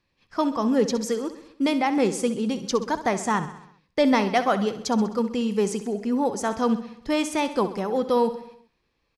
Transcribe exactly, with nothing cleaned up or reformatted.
Không có người trông giữ nên đã nảy sinh ý định trộm cắp tài sản. Tên này đã gọi điện cho một công ty về dịch vụ cứu hộ giao thông thuê xe cẩu kéo ô tô.